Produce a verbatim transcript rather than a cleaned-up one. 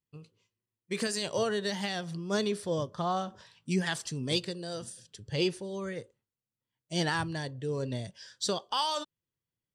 Because in order to have money for a car, you have to make enough to pay for it. And I'm not doing that. So all